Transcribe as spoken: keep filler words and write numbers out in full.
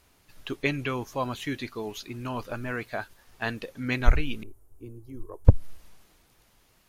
to Endo Pharmaceuticals in North America and Menarini in Europe.